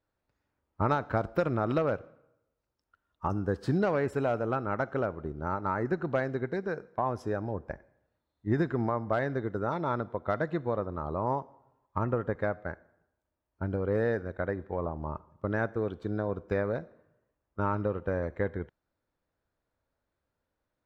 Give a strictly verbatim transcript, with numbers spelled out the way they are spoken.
ஆனால் கர்த்தர் நல்லவர். அந்த சின்ன வயசில் அதெல்லாம் நடக்கலை அப்படின்னா நான் இதுக்கு பயந்துக்கிட்டு இது பாவம் செய்யாமல் விட்டேன். இதுக்கு ம பயந்துக்கிட்டு தான் நான் இப்போ கடைக்கு போகிறதுனாலும் ஆண்டவர்கிட்ட கேட்பேன், ஆண்டவரே இந்த கடைக்கு போகலாமா. இப்போ நேற்று ஒரு சின்ன ஒரு தேவை நான் ஆண்டவர்கிட்ட கேட்டுக்கிட்டு